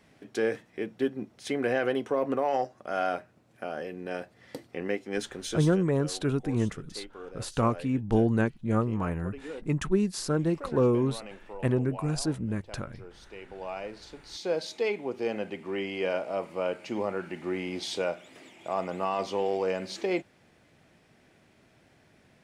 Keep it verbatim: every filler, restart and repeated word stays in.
It, uh, it didn't seem to have any problem at all uh, uh, in, uh, in making this consistent. A young man stood at the entrance, a stocky, bull-necked young miner in tweed Sunday clothes and an aggressive necktie. It's uh, stayed within a degree uh, of uh, two hundred degrees uh, on the nozzle and stayed